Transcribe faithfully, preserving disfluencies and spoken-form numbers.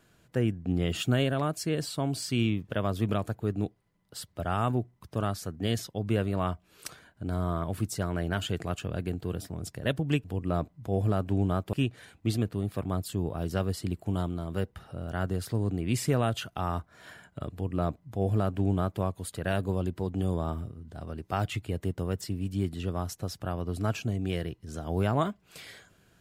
tej dnešnej relácie som si pre vás vybral takú jednu správu, ktorá sa dnes objavila na oficiálnej našej tlačovej agentúre Slovenskej republiky. Podľa pohľadu na to, my sme tú informáciu aj zavesili ku nám na web Rádia Slobodný vysielač a podľa pohľadu na to, ako ste reagovali pod ňou a dávali páčiky a tieto veci, vidieť, že vás tá správa do značnej miery zaujala.